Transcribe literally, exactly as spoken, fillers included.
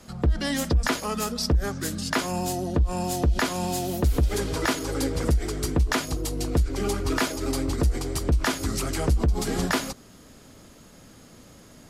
You're just another stepping stone. Feels like I'm moving.